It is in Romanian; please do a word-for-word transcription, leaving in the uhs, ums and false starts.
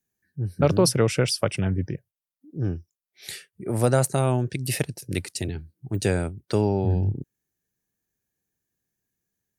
uh-huh. dar tu o să reușești să faci un M V P. Mm. Eu văd asta un pic diferit decât tine. Uite, tu mm.